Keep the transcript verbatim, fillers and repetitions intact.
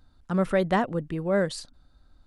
I'm afraid that would be worse.